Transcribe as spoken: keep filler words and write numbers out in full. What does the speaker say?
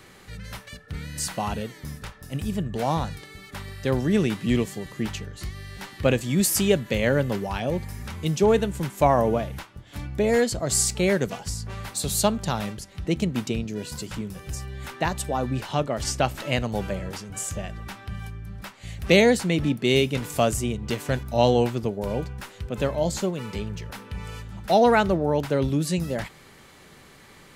spotted, and even blonde. They're really beautiful creatures. But if you see a bear in the wild, enjoy them from far away. Bears are scared of us, so sometimes they can be dangerous to humans. That's why we hug our stuffed animal bears instead. Bears may be big and fuzzy and different all over the world, but they're also in danger. All around the world, they're losing their